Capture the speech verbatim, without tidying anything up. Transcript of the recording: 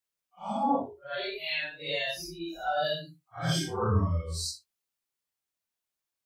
Oh. Right? And yeah, C D. Uh, I should order one of those.